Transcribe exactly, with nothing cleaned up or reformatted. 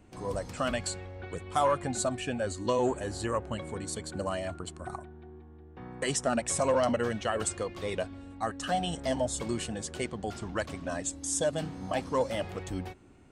electronics with power consumption as low as zero point four six milliamperes per hour. Based on accelerometer and gyroscope data, our tiny E M L solution is capable to recognize seven microamplitude